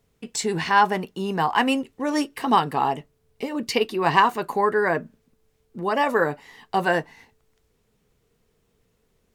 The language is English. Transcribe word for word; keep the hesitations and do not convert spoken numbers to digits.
to have an email. I mean, really, come on, God. It would take you a half a quarter, a whatever, of a